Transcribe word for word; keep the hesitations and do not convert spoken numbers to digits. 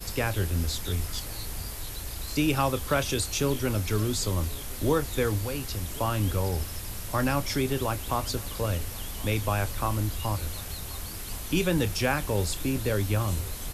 scattered in the streets. See how the precious children of Jerusalem, worth their weight in fine gold, are now treated like pots of clay made by a common potter. Even the jackals feed their young,